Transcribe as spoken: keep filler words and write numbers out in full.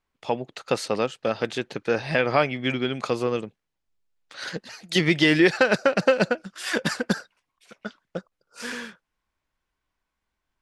Pamuklu kasalar. Ben Hacettepe herhangi bir bölüm kazanırım gibi geliyor.